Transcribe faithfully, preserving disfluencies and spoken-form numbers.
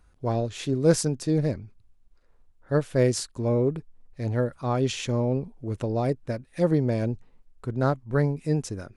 while she listened to him. Her face glowed, and her eyes shone with a light that every man could not bring into them.